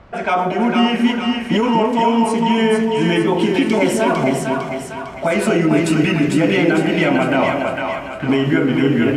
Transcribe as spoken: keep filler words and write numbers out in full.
Katika mudi hivi ni uniform sijui zimekipita hesabu kwa hizo unit mbili, yani aina mbili ya madawa tumeibiwa milioni